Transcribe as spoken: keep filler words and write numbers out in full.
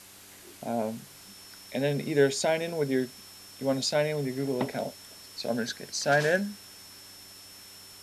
Um, and then either sign in with your, you want to sign in with your Google account. So I'm just going to sign in.